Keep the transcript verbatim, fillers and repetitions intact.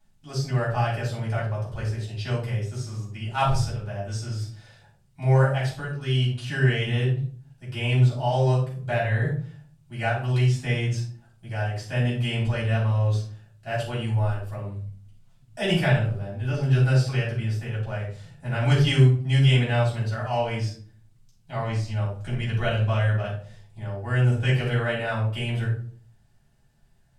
listen to our podcast when we talked about the PlayStation Showcase. This is the opposite of that. This is more expertly curated. The games all look better. We got release dates. We got extended gameplay demos. That's what you want from any kind of event. It doesn't just necessarily have to be a state of play. And I'm with you. New game announcements are always, always, you know, going to be the bread and butter. But you know, we're in the thick of it right now. Games are